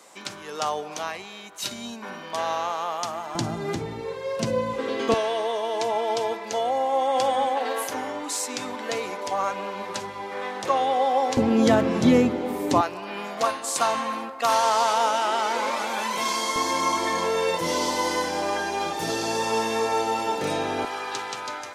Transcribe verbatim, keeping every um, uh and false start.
留蟻千萬，獨我苦笑離群，當日憶憤鬱心間。